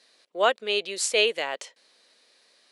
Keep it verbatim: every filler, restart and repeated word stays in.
What made you say that?